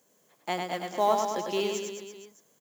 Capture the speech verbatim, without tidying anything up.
and enforced against